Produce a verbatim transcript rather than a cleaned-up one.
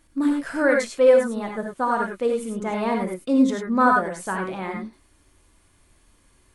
My courage fails me at the thought of facing Diana's injured mother, sighed Anne.